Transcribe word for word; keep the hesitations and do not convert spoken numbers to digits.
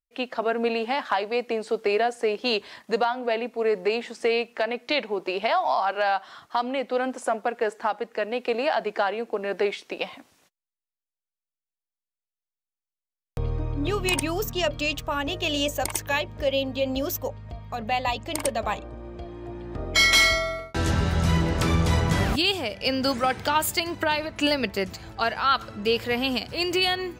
की खबर मिली है। हाईवे तीन सौ तेरह से ही दिबांग वैली पूरे देश से कनेक्टेड होती है और हमने तुरंत संपर्क स्थापित करने के लिए अधिकारियों को निर्देश दिए हैं। न्यू वीडियोस की अपडेट पाने के लिए सब्सक्राइब करें इंडियन न्यूज को और बेल आइकन को दबाएं। ये है इंदू ब्रॉडकास्टिंग प्राइवेट लिमिटेड और आप देख रहे हैं इंडियन